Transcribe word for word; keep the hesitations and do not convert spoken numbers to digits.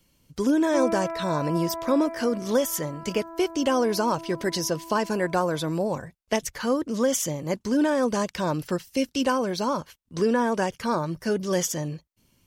Blue Nile dot com and use promo code LISTEN to get fifty dollars off your purchase of five hundred dollars or more. That's code LISTEN at Blue Nile dot com for fifty dollars off. Blue Nile dot com, code LISTEN.